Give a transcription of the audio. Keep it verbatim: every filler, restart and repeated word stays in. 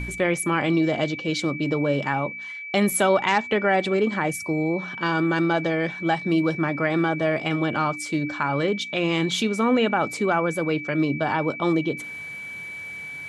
was very smart and knew that education would be the way out. And so after graduating high school, um, my mother left me with my grandmother and went off to college. And she was only about two hours away from me, but I would only get to